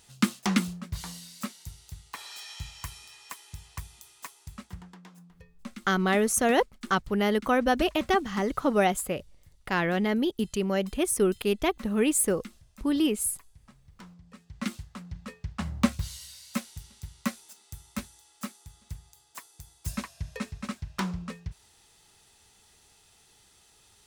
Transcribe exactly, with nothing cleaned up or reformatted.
আমাৰ ওচৰত আপোনালোকৰ বাবে এটা ভাল খবৰ আছে কাৰণ আমি ইতিমধ্যে চোৰকেইটাক ধৰিছোঁ। পুলিচ